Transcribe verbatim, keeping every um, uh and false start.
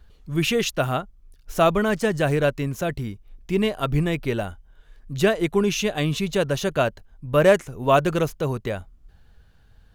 विशेषतहा साबणाच्या जाहिरातींसाठी तिने अभिनय केला, ज्या एकोणीसशे ऐंशीच्या दशकात बऱ्याच वादग्रस्त होत्या.